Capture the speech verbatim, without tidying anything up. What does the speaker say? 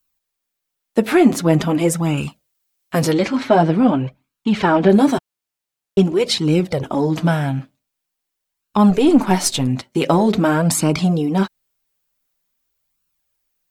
The prince went on his way, and a little further on he found another, in which lived an old man. On being questioned, the old man said he knew nothing.